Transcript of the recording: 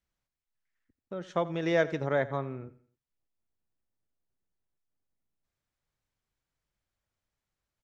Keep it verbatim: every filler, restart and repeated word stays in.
তো সব মিলিয়ে আর কি ধরো এখন